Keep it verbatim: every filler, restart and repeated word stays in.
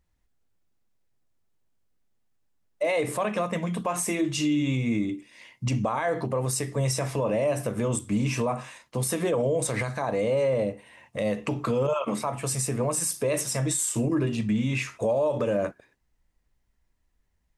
É, e fora que lá tem muito passeio de, de barco pra você conhecer a floresta, ver os bichos lá. Então você vê onça, jacaré, é, tucano, sabe? Tipo assim, você vê umas espécies assim, absurdas de bicho, cobra.